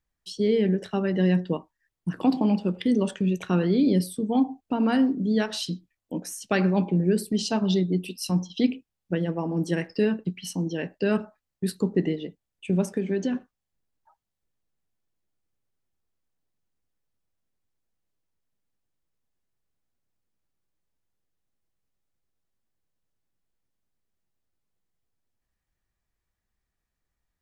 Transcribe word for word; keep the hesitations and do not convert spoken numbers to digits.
le travail derrière toi. Par contre, en entreprise, lorsque j'ai travaillé, il y a souvent pas mal d'hierarchie. Donc, si par exemple, je suis chargée d'études scientifiques, il va y avoir mon directeur et puis son directeur jusqu'au P D G. Tu vois ce que je veux dire?